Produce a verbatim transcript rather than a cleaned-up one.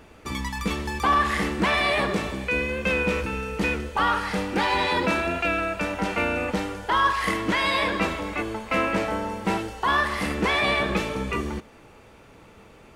Pachmen, pachmen, pachmen, pachmen.